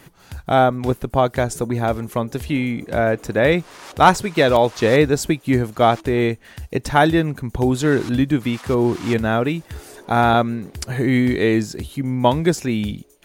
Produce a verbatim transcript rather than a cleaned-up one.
um, with the podcast that we have in front of you uh, today. Last week you had Alt J. This week you have got the Italian composer Ludovico Einaudi, um, who is humongously